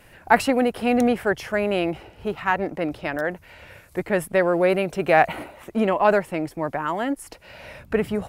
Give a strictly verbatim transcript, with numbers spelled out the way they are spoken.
Actually, when he came to me for training, he hadn't been cantered because they were waiting to get, you know, other things more balanced. But if you